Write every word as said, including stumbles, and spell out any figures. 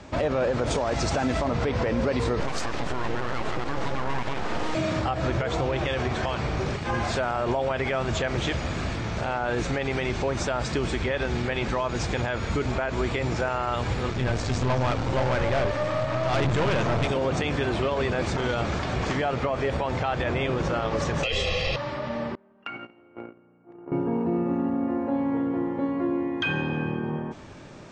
Ever, ever tried to stand in front of Big Ben ready for a... After the crash of the weekend, everything's fine. It's uh, a long way to go in the championship. Uh, there's many, many points uh, still to get, and many drivers can have good and bad weekends. Uh, you know, it's just a long way, long way to go. I enjoyed it. I think all the teams did as well. You know, to uh, to be able to drive the F one car down here was uh, was sensational.